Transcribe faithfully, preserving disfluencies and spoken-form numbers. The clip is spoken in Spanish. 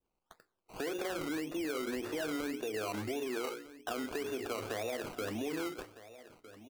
Fue transmitido inicialmente de Hamburgo antes de trasladarse a Múnich